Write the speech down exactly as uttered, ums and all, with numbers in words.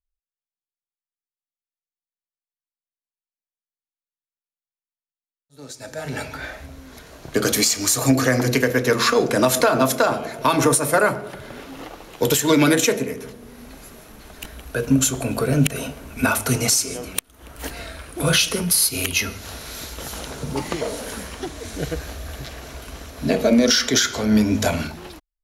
Dos neperlenka. Tai kad visi mūsų konkurentai tik apie tai ir šaukia. Nafta, nafta, amžiaus afera. O tu siūlai man ir čia tylėti. Bet mūsų konkurentai naftoj nesėdi. O aš ten sėdžiu. Nepamiršk iš ko mintam.